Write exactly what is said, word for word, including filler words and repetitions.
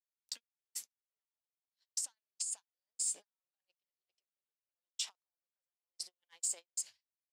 Silence. Now I'm gonna get like a little bit of charcoal because I always do when I say this.